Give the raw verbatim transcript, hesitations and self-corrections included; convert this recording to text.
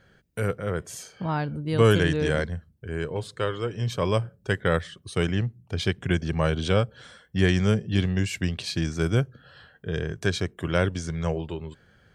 E, evet. Vardı diye hatırlıyorum. Böyleydi yani. Ee, Oscar'da inşallah tekrar söyleyeyim. Teşekkür edeyim ayrıca. Yayını yirmi üç bin kişi izledi. Ee, teşekkürler bizimle olduğunuz